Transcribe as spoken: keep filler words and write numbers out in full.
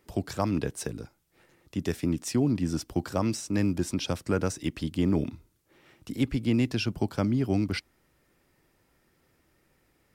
Programm der Zelle. Die Definition dieses Programms nennen Wissenschaftler das Epigenom. Die epigenetische Programmierung besteht